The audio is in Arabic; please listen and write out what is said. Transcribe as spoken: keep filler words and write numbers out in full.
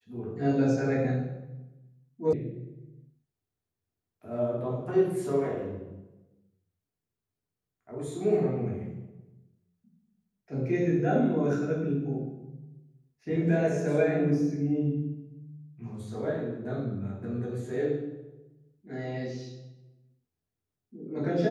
شهور. يلا أسألك أنا. آه تنقية السوائل أو السموم عموما يعني. تنقية الدم واختلاف اللي فوق. فين بقى تنقية السوائل السموم. والسموم؟ ما هو السوائل الدم، الدم ده مش سائل. ماشي. ما كانش